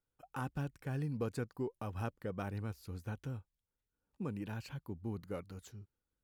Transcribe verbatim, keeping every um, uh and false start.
आपतकालीन बचतको अभावका बारेमा सोच्दा त म निराशाको बोध गर्दछु।